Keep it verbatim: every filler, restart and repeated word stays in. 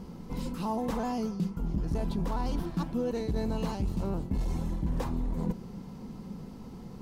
Alright, is that your wife? I put it in a life, uh